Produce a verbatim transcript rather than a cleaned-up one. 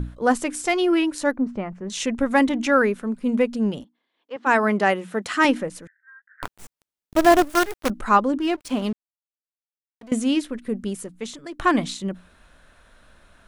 Less extenuating circumstances should prevent a jury from convicting me if I were indicted for typhus or but that a verdict would probably be obtained. A disease which could be sufficiently punished in a